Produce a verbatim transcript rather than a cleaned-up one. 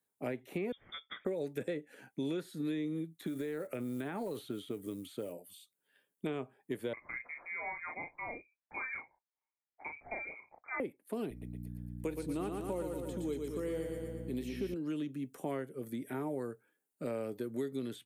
I can't sit all day listening to their analysis of themselves. Now, if that... Great, fine. But it's, but it's not, not part of a two-way prayer, and it shouldn't really be part of the hour uh, that we're going to